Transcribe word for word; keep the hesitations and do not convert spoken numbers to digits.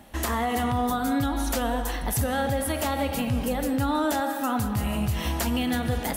I don't want no scrub. A scrub is a guy that can't get no love from me. Hanging out the best